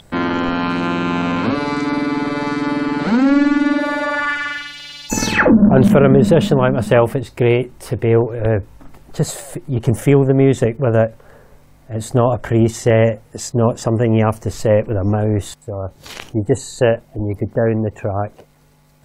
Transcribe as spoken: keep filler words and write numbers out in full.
And for a musician like myself, it's great to be able to just, f you can feel the music with it. It's not a preset, it's not something you have to set with a mouse. Or you just sit and you go down the track